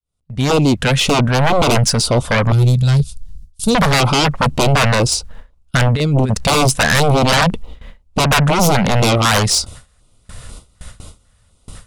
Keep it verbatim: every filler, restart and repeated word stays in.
dearly treasured remembrances of our married life. Feed her heart with tenderness, and dimmed with tears the angry light that had risen in her eyes.